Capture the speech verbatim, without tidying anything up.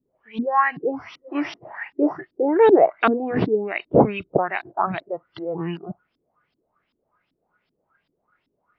Yeah, if if if only like only using like three products on like the plan